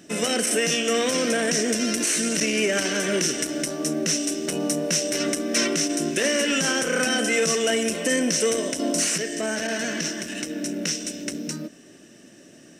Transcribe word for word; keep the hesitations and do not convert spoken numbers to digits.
Barcelona en su dial, de la radio la intento separar.